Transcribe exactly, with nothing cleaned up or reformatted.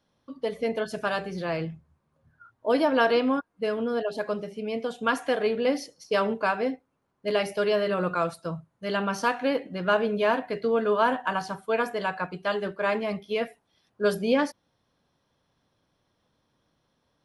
del Centro Sefarat Israel. Hoy hablaremos de uno de los acontecimientos más terribles, si aún cabe, de la historia del Holocausto, de la masacre de Babin Yar que tuvo lugar a las afueras de la capital de Ucrania, en Kiev, los días